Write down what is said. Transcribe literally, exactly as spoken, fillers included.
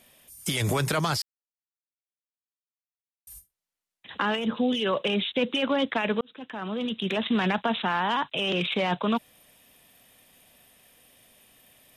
Y encuentra más. A ver, Julio, este pliego de cargos que acabamos de emitir la semana pasada eh, se da con